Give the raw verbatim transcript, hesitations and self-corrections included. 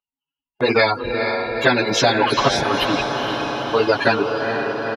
إذا كان الإنسان يعطي خاصة وإذا كان